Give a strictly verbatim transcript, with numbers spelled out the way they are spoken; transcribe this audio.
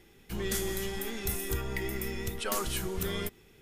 mi chor chuni